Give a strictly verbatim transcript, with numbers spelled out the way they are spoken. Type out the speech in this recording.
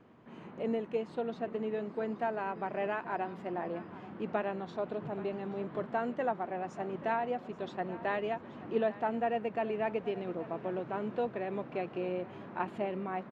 en el que solo se ha tenido en cuenta la barrera arancelaria. Y para nosotros también es muy importante las barreras sanitarias, fitosanitarias y los estándares de calidad que tiene Europa. Por lo tanto, creemos que hay que hacer más